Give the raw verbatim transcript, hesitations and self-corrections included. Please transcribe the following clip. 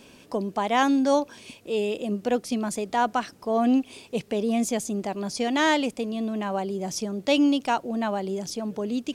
comparando eh, en próximas etapas con experiencias internacionales, teniendo una validación técnica, una validación política.